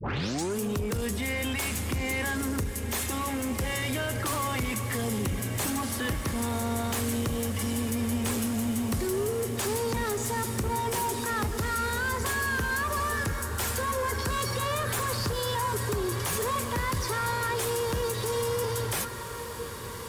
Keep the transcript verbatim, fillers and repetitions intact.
उजली किरण तुम थे या कोई कल मुस्काई थी, तुम थे सपनों का ताज़ा, तुम थे कि खुशियों की घटा छाई थी।